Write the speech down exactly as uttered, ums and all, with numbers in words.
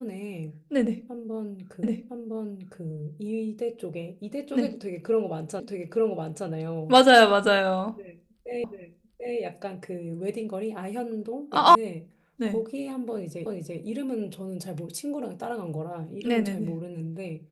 전에 네네. 한번 그 네. 한번 그 이대 쪽에 이대 네. 쪽에도 되게 그런 거 많잖아. 되게 그런 거 많잖아요. 맞아요, 맞아요. 네. 그때 네. 그때 약간 그 웨딩거리 아현동 아, 아, 네. 네. 거기에 한번 이제 이제 이름은 저는 잘 모르 친구랑 따라간 거라 이름은 잘 네네네. 모르는데